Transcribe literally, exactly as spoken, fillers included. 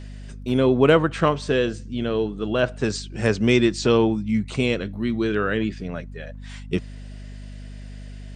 you know, whatever Trump says, you know, the left has has made it so you can't agree with it or anything like that. If